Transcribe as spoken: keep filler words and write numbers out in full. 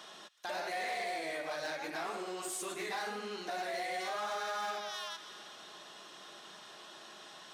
तदेव लग्नं सुधिनन्ददेव